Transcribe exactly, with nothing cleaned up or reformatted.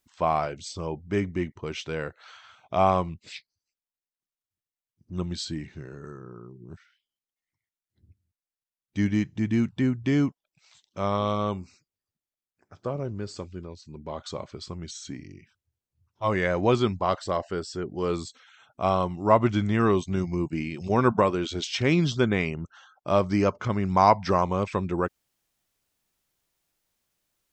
five. So big, big push there. Um, let me see here. Do, do, do, do, do, do. Um, I thought I missed something else in the box office. Let me see. Oh, yeah, it wasn't box office. It was um, Robert De Niro's new movie. Warner Brothers has changed the name of the upcoming mob drama from director